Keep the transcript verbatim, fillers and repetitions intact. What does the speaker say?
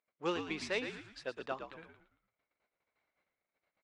"Will it be safe?" said the doctor.